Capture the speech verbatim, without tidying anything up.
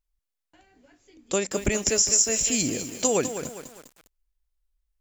только принцесса софия только